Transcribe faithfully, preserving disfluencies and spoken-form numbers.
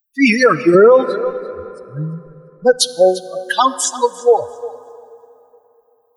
See here, girls. Let's hold a council of war.